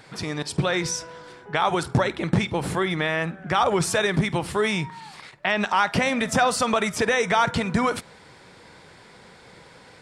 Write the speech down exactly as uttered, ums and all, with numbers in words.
in this place. God was breaking people free, man. God was setting people free. And I came to tell somebody today, God can do it.